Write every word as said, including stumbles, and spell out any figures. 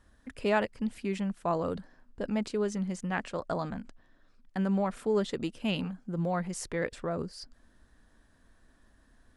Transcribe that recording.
Chaotic confusion followed, but Mitchie was in his natural element, and the more foolish it became, the more his spirits rose.